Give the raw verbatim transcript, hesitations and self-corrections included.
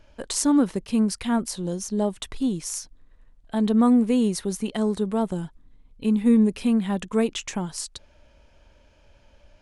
But some of the king's counsellors loved peace, and among these was the elder brother, in whom the king had great trust.